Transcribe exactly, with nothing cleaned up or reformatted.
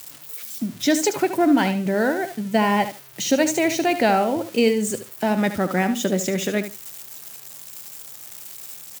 Just a quick reminder that Should I Stay or Should I Go is uh, my program, Should I Stay or Should I